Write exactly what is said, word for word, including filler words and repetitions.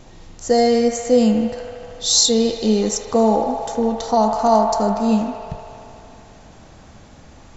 They think she is going to talk out again.